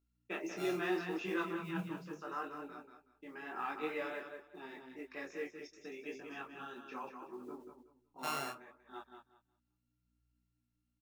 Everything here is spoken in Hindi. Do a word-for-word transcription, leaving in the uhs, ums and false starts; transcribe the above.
क्या इसलिए मैं सोच ही रहा था कि यार तुमसे सलाह लूँगा कि मैं आगे यार अ, कि कैसे किस तरीके से मैं अपना जॉब ढूँढूँ और हाँ, हाँ।